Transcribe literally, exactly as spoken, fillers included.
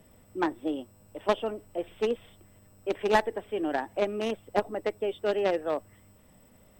μαζί. Εφόσον εσείς φυλάτε τα σύνορα, εμείς έχουμε τέτοια ιστορία εδώ.